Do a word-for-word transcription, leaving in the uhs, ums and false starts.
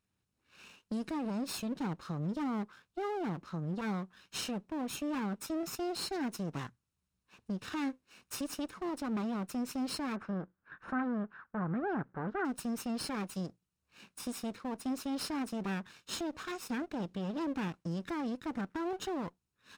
一个人寻找朋友、拥有朋友是不需要精心设计的。你看，奇奇兔就没有精心设计，所以我们也不要精心设计。奇奇兔精心设计的是他想给别人的一个一个的帮助，